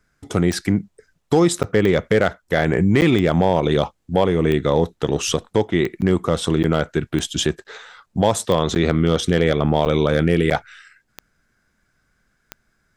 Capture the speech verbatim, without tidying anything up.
Thoniskin toista peliä peräkkäin neljä maalia Valioliiga-ottelussa. Toki Newcastle United pystyi sit vastaan siihen myös neljällä maalilla ja neljä